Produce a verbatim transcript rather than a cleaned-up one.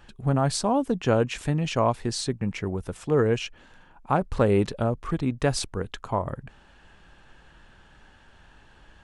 When I saw the judge finish off his signature with a flourish, I played a pretty desperate card.